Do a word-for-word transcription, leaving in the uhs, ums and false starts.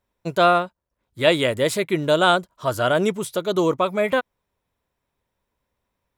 सांगता? ह्या येद्याशा किंडलांत हजारांनी पुस्तकां दवरपाक मेळटात?